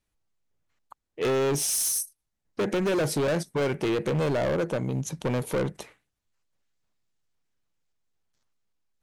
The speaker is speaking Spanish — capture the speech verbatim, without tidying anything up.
Es, depende de la ciudad, es fuerte y depende de la hora también se pone fuerte.